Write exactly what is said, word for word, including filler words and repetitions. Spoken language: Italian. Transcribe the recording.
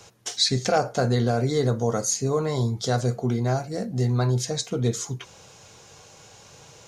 Si tratta della rielaborazione in chiave culinaria del Manifesto del Futuro.